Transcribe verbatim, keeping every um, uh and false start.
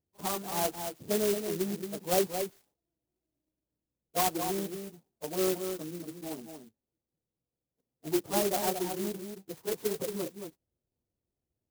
come as sinners in need of grace. God, we need a word from you this morning. And we pray that as we read the scriptures that you would